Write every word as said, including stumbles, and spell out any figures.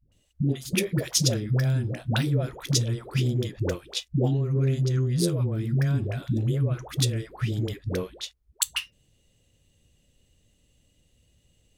ekicweka kya Uganda ahi barikukirayo kuhinga ebitookye. Omu burengero bw'eizooba bwa Uganda niyo barikukirayo kuhinga ebitookye.